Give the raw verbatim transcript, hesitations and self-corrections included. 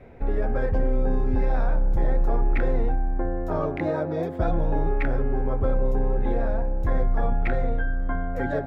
The bedroom, yeah, can't complain. Oh, we are made for more, and we are made for more, yeah, can't complain.